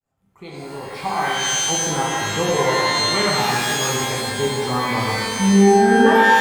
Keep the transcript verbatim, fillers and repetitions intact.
Creating a little charge to open up the door of the warehouse in order to get a big drum of